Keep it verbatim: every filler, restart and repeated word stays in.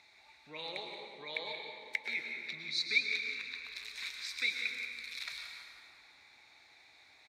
Roll, roll. Ew, can you speak? Speak.